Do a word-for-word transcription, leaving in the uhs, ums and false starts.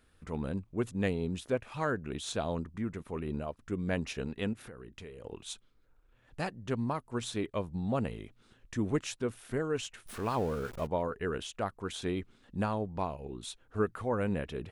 gentlemen with names that hardly sound beautiful enough to mention in fairy tales. That democracy of money to which the fairest flower of our aristocracy now bows her coroneted